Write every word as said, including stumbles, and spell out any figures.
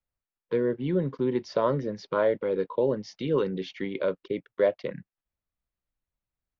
The revue included songs inspired by the coal and steel industry of Cape Breton.